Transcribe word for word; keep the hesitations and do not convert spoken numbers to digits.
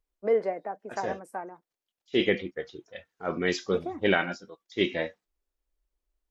मिल जाए ताकि अच्छा सारा मसाला। ठीक है ठीक है ठीक है, अब मैं इसको ठीक है। हिलाना शुरू, ठीक है।